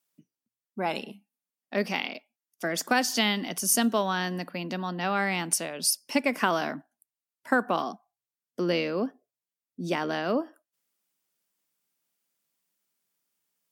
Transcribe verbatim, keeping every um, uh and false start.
Ready. Okay. First question. It's a simple one. The queendom will know our answers. Pick a color. Purple, blue, yellow.